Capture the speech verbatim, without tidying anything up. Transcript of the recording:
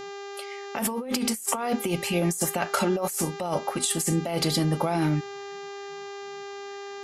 I've already described the appearance of that colossal bulk which was embedded in the ground.